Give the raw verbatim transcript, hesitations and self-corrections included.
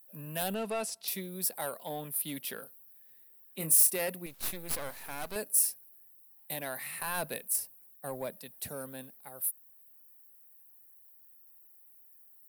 None of us choose our own future. Instead, we choose our habits, and our habits are what determine our future.